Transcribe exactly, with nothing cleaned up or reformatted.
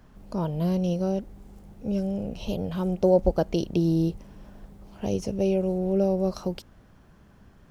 ก่อนหน้านี้ก็ยังเห็นทำตัวปกติดีใครจะไปรู้แล้วว่าเขา